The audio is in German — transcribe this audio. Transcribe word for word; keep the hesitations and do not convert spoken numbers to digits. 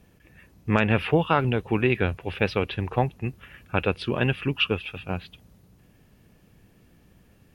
Mein hervorragender Kollege, Professor Tim Compton, hat dazu eine Flugschrift verfasst.